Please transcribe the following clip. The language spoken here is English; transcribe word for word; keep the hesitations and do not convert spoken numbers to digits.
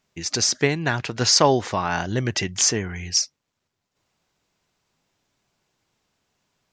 is to spin out of the Soulfire limited series.